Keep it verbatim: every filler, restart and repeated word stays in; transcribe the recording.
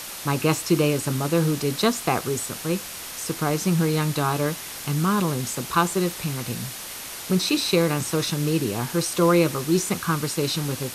My guest today is a mother who did just that recently, surprising her young daughter and modeling some positive parenting. When she shared on social media her story of a recent conversation with her